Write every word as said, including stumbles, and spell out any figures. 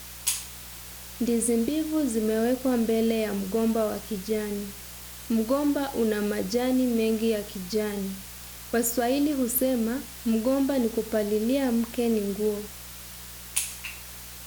Ndizi mbivu zimewekwa mbele ya mgomba wa kijani. Mgomba una majani mengi ya kijani. Waswahili husema, mgomba ni kupalilia mke ni nguo.